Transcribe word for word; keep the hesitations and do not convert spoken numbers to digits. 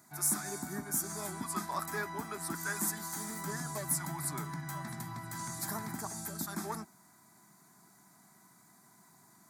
Das ist eine Penis in der Hose, macht der Runde, so lässt sich in die Leberhose. Ich kann nicht glauben, dass ein Hund